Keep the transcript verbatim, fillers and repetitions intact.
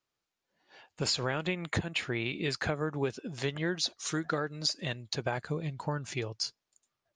The surrounding country is covered with vineyards, fruit gardens, and tobacco and corn fields.